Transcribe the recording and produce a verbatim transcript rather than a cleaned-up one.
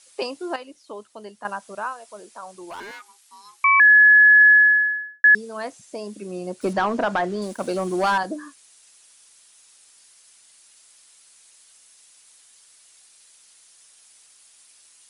Tento usar ele solto quando ele tá natural, né? Quando ele tá ondulado. E não é sempre, menina, porque dá um trabalhinho, cabelo ondulado.